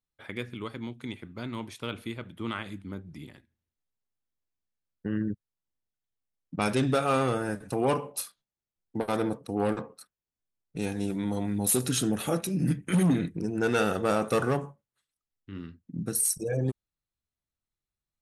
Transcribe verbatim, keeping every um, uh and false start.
الحاجات اللي الواحد ممكن يحبها ان هو بيشتغل فيها بدون عائد مادي يعني. مم. بعدين بقى اتطورت. بعد ما اتطورت يعني ما ما وصلتش لمرحلة إن إن أنا بقى أدرب. امم. بس يعني